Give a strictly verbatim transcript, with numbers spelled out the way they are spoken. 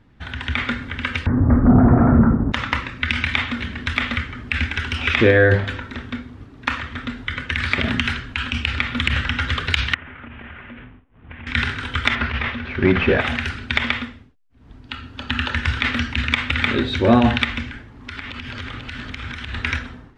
Share. Send. To reach out. As well.